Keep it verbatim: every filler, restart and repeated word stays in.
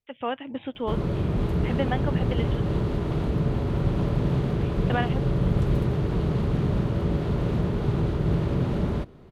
الفواكه بحب الصوت واطي. بحب المانجا وبحب الاسود. طب انا بحب